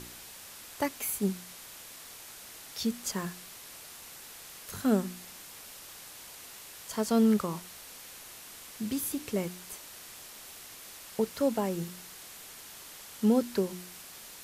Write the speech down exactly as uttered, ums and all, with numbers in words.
taxi, 기차, train, 자전거, bicyclette, 오토바이, 모토,